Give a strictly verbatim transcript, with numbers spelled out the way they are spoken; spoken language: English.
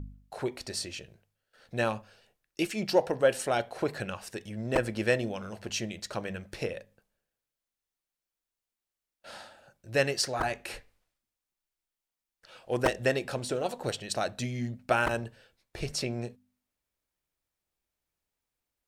quick decision. Now, if you drop a red flag quick enough that you never give anyone an opportunity to come in and pit, then it's like, or then, then it comes to another question. It's like, do you ban pitting